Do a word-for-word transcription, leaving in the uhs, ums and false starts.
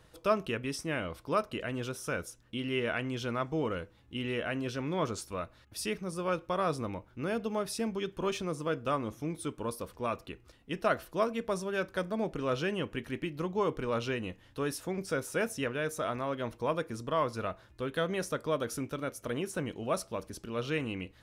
В танке, объясняю, вкладки, они же sets, или они же наборы, или они же множество. Все их называют по-разному, но я думаю, всем будет проще называть данную функцию просто вкладки. Итак, вкладки позволяют к одному приложению прикрепить другое приложение, то есть функция sets является аналогом вкладок из браузера, только вместо вкладок с интернет-страницами у вас вкладки с приложениями.